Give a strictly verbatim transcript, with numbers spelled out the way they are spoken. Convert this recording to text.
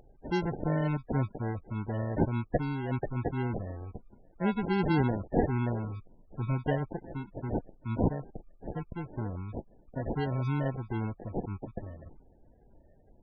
See the sad picture from there from P and twenty years old. And it is easy enough to see now, with her delicate features and soft, simple forms, that she has never been accustomed to play.